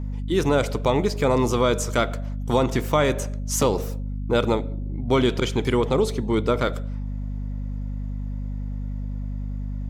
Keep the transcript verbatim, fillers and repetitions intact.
И знаю, что по-английски она называется как Quantified Self. Наверное, более точный перевод на русский будет, да, как